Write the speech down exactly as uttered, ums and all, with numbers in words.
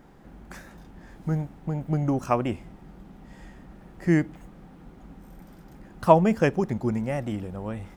มึงมึงมึงดูเขาดิคือเขาไม่เคยพูดถึงกูในแง่ดีเลยนะเว้ย